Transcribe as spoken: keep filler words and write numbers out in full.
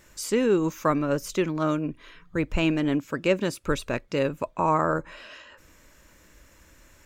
Sue, from a student loan repayment and forgiveness perspective, are